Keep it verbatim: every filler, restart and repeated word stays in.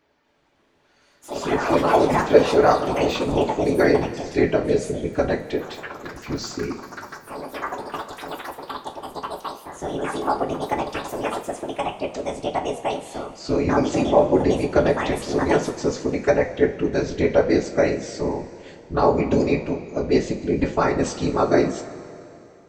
So if you now refresh your application, hopefully the database will be connected. If you see. So you will see MongoDB connected. So we are successfully connected to this database, guys. So, so you will see MongoDB connected. So we are successfully connected to this database, guys. So now we do need to uh, basically define a schema, guys.